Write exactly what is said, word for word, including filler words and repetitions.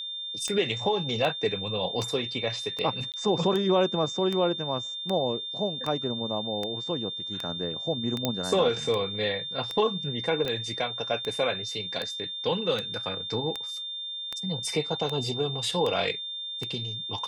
すでに本になってるものは遅い気がしてて。あ、そう、それ言われてます。それ言われてます。もう本書いてるものはもう遅いよって聞いたんで、本見るもんじゃないそうですなと思って。よね。あ本に書くのに時間かかってさらに進化して、どんどん、だからどう、手の付け方が自分も将来的にわ